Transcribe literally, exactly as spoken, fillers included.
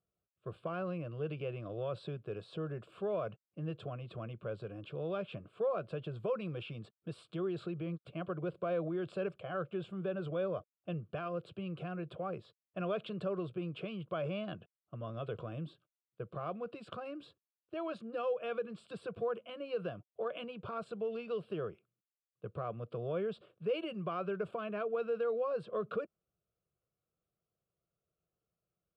for filing and litigating a lawsuit that asserted fraud in the twenty twenty presidential election. Fraud such as voting machines mysteriously being tampered with by a weird set of characters from Venezuela, and ballots being counted twice, and election totals being changed by hand, among other claims. The problem with these claims? There was no evidence to support any of them, or any possible legal theory. The problem with the lawyers? They didn't bother to find out whether there was or could